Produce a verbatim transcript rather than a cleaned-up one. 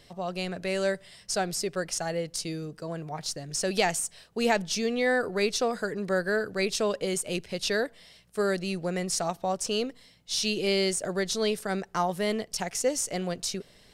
football game at Baylor, so I'm super excited to go and watch them. So yes, we have junior Rachel Hertenberger. Rachel is a pitcher for the women's softball team. She is originally from Alvin, Texas, and went to